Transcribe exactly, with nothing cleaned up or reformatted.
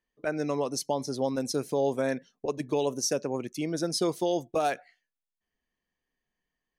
depending on what the sponsors want and so forth, and what the goal of the setup of the team is and so forth. But